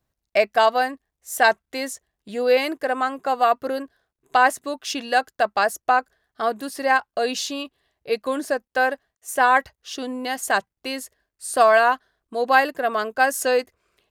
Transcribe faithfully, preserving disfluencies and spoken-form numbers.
एकावन साततीस युएएन क्रमांक वापरून पासबुक शिल्लक तपासपाक हांव दुसऱ्या अंयशीं एकुणसत्तर साठ शून्य साततीस सोळा मोबायल क्रमांका सयत